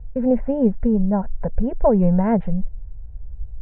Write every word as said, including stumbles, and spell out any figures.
even if these be not the people you imagine.